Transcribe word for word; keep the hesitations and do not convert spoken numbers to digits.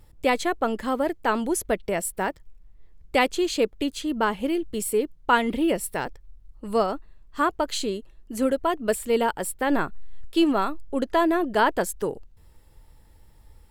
त्याच्या पंखावर तांबूस पट्टे असतात, त्याची शेपटीची बाहेरील पिसे पांढरी असतात व हा पक्षी झुडपात बसलेला असताना किंवा उडताना गात असतो.